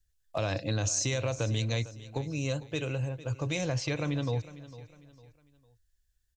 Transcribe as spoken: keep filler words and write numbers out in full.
Ahora, en la sierra también hay comidas, pero las, las comidas de la sierra a mí no me gustan.